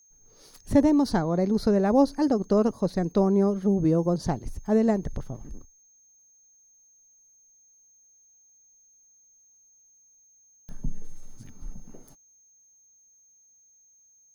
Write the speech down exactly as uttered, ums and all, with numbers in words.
Cedemos ahora el uso de la voz al doctor José Antonio Rubio González. Adelante, por favor.